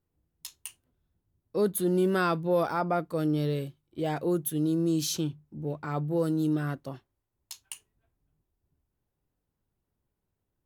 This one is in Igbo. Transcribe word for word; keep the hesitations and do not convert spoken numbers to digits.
otu n'ime abụọ agbakọnyere ya otu n'ime isii bụ abụọ n'ime atọ.